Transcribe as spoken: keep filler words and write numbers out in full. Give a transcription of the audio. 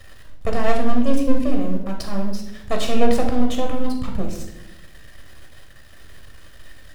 But I have an uneasy feeling, at times, that she looks upon the children as puppies,